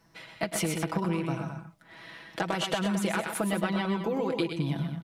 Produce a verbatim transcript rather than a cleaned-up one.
erzählt Sakureba. Dabei stammen sie ab von der Banyaruguru-Ethnie,